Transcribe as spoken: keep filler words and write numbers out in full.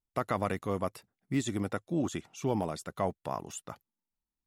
takavarikoivat viisikymmentäkuusi suomalaista kauppa-alusta.